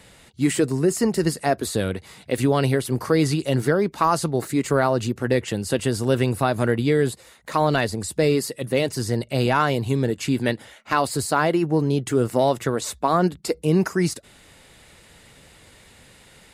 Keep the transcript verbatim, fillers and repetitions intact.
You should listen to this episode if you want to hear some crazy and very possible futurology predictions, such as living five hundred years, colonizing space, advances in A I and human achievement, how society will need to evolve to respond to increased